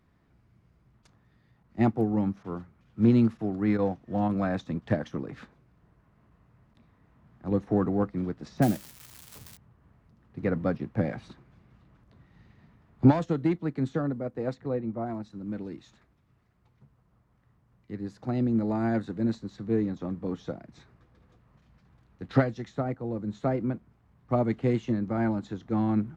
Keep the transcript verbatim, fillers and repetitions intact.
Ample room for meaningful, real, long-lasting tax relief. I look forward to working with the Senate to get a budget passed. I'm also deeply concerned about the escalating violence in the Middle East. It is claiming the lives of innocent civilians on both sides. The tragic cycle of incitement, provocation, and violence has gone